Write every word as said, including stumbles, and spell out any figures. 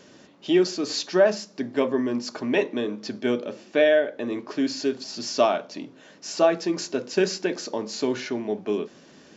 He also stressed the government's commitment to build a fair and inclusive society, citing statistics on social mobility.